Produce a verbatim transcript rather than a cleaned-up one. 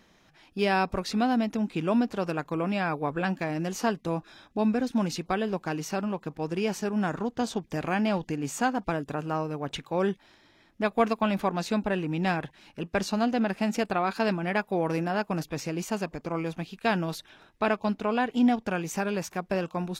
Y a aproximadamente un kilómetro de la colonia Agua Blanca en El Salto, bomberos municipales localizaron lo que podría ser una ruta subterránea utilizada para el traslado de huachicol. De acuerdo con la información preliminar, el personal de emergencia trabaja de manera coordinada con especialistas de Petróleos Mexicanos para controlar y neutralizar el escape del combustible